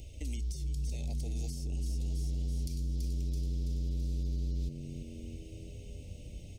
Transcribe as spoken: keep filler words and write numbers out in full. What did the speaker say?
Limite sem atualização.